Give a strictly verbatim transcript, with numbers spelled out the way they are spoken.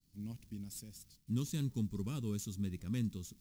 not been assessed. No se han comprobado esos medicamentos